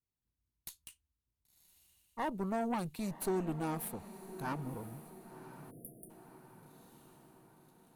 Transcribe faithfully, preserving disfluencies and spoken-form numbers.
Ọ bụ n'ọnwa nke itoolu n'afọ ka a mụrụ m.